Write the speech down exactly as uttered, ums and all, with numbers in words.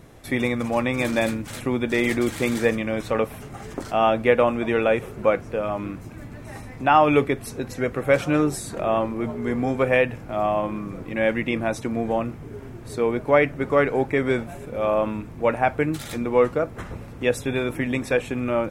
feeling in the morning, and then through the day you do things and, you know, sort of uh, get on with your life. But um, now, look, it's it's we're professionals. Um, we, we move ahead. Um, you know, every team has to move on. So we're quite we're quite okay with um, what happened in the World Cup. Yesterday, the fielding session uh,